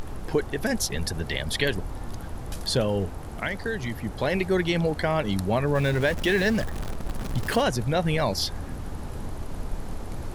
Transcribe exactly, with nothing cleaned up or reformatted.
put events into the damn schedule. So I encourage you, if you plan to go to Gamehole Con and you want to run an event, get it in there. Because if nothing else,